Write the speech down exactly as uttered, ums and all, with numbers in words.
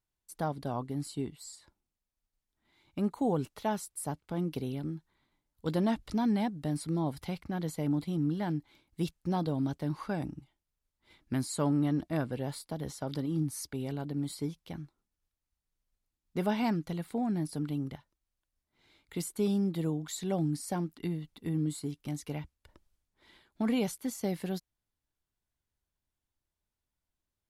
av dagens ljus. En koltrast satt på en gren och den öppna näbben som avtecknade sig mot himlen vittnade om att den sjöng. Men sången överröstades av den inspelade musiken. Det var hemtelefonen som ringde. Kristin drogs långsamt ut ur musikens grepp. Hon reste sig för att